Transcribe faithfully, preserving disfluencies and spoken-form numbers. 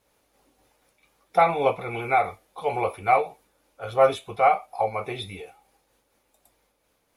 Tant la preliminar com la final es va disputar el mateix dia.